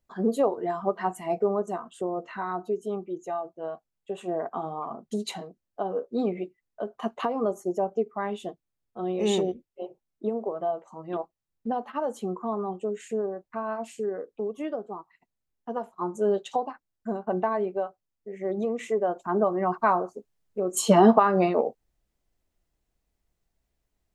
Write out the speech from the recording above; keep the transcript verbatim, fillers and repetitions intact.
很久，然后他才跟我讲说他最近比较的就是呃低沉，呃抑郁，呃他他用的词叫 depression， 嗯、呃，也是英国的朋友。那他的情况呢，就是他是独居的状态，他的房子超大，很很大一个，就是英式的传统那种 house， 有前花园有